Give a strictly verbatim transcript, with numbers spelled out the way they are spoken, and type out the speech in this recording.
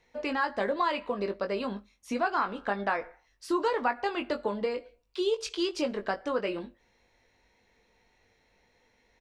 தினால் தடுமாறிக் கொண்டிருப்பதையும் சிவகாமி கண்டாள். சுகர் வட்டமிட்டு கொண்டு கீச் கீச் என்று கத்துவதையும்